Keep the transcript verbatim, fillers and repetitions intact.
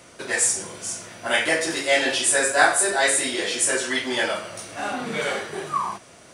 the decimals. And I get to the end and she says, that's it? I say, yes. She says, read me another. Oh.